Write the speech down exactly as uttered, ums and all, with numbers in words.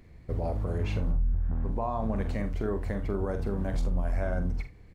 of operation. The bomb, when it came through, it came through right through next to my head.